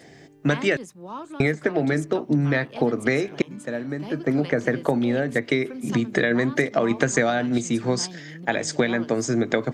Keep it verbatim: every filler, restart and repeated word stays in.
Matías, en este momento me acordé que literalmente tengo que hacer comida, ya que literalmente ahorita se van mis hijos a la escuela, entonces me tengo que